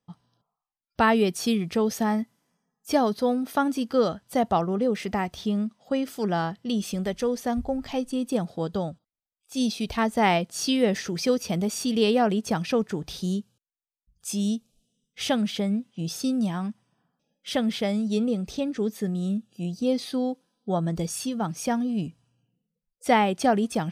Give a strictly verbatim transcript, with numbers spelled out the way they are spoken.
八月七日周三，教宗方济各在保禄六世大厅恢复了例行的周三公开接见活动，继续他在七月暑休前的系列要理讲授主题，即圣神与新娘，圣神引领天主子民与耶稣我们的希望相遇。在教理讲